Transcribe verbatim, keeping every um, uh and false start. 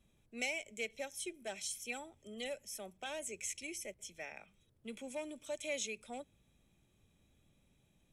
Mais des perturbations ne sont pas exclues cet hiver. Nous pouvons nous protéger contre